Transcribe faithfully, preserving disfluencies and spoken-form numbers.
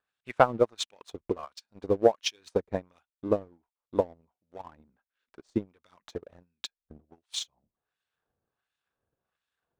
He found other spots of blood, and to the watchers there came a low, long whine that seemed about to end in wolf song.